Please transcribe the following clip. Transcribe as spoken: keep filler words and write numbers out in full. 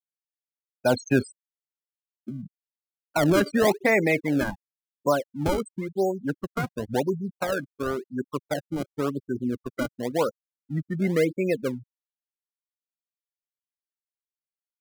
That's just, unless you're okay making that. But most people, you're professional. What would you charge for your professional services and your professional work? You should be making it the